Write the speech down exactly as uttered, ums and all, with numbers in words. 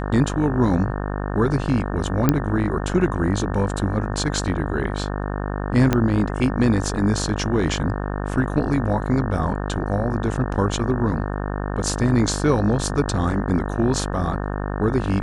into a room where the heat was one degree or two degrees above two hundred sixty degrees, and remained eight minutes in this situation, frequently walking about to all the different parts of the room, but standing still most of the time in the coolest spot where the heat